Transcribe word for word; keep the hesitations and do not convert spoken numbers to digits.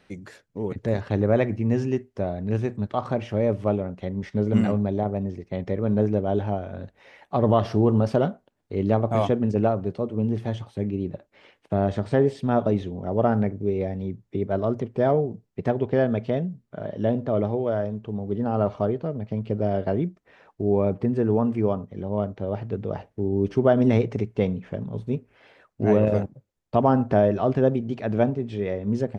ليج. قول. انت خلي بالك دي نزلت آه، نزلت متأخر شوية في فالورانت، يعني مش نازلة من أول امم. ما اللعبة نزلت، يعني تقريبا نازلة بقالها أربع شهور مثلا. اللعبة كل اه. شوية بينزل لها أبديتات وبينزل فيها شخصيات جديدة. فالشخصية دي اسمها غايزو، عبارة عن إنك بي- يعني بيبقى الألت بتاعه بتاخده كده المكان، آه، لا أنت ولا هو، أنتوا موجودين على الخريطة مكان كده غريب. وبتنزل واحد في واحد، اللي هو أنت واحد ضد واحد، وتشوف بقى مين اللي هيقتل التاني، فاهم قصدي؟ ايوه فاهم. وطبعا انت الالت ده بيديك ادفانتج، يعني ميزه